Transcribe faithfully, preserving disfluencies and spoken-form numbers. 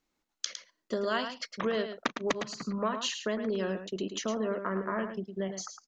The liked group was much friendlier to each other and argued less.